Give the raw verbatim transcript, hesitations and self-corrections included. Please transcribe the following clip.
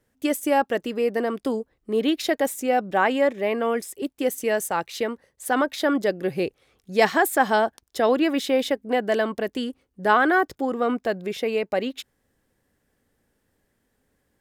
इत्यस्य प्रतिवेदनं तु निरीक्षकस्य ब्रायर् रेनोल्ड्स् इत्यस्य साक्ष्यं समक्षं जगृहे, यः सः चौर्यविशेषज्ञदलं प्रति दानात् पूर्वं तद्विषये परीक्षणं कृतवान्।